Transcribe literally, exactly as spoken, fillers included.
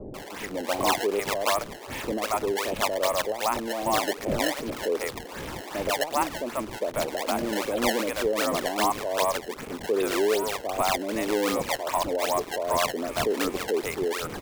We're going to take the product. We're not going to help out our black line of the now the black something special. That means we're only going to appear on the line product that's considered world-class in any room of cosmological products, and that's certainly the case here.